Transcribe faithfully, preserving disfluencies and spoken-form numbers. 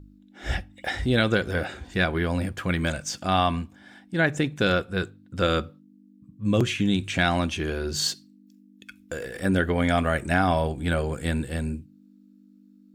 You know, the, the, yeah, we only have twenty minutes. Um, you know, I think the, the, the most unique challenge is, uh, and they're going on right now, you know, in, in